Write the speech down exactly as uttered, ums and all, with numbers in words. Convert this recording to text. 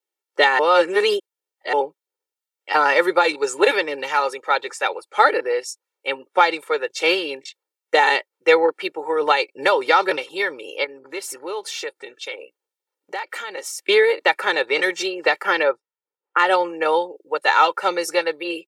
that was uh, everybody was living in the housing projects that was part of this and fighting for the change, that there were people who were like, no, y'all gonna hear me, and this will shift and change. That kind of spirit, that kind of energy, that kind of, I don't know what the outcome is gonna be,